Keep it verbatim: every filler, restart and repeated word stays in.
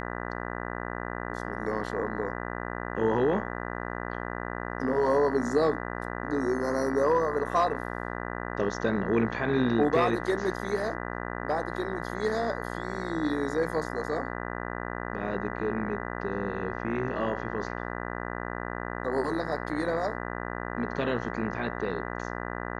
بسم الله ما شاء الله. هو هو هو هو بالظبط، يعني ده هو بالحرف. طب استنى، والامتحان التالت وبعد كلمة فيها، بعد كلمة فيها في زي فاصلة صح؟ بعد كلمة فيه اه في فاصلة. طب اقول لك على الكبيرة بقى، متكرر في الامتحان التالت.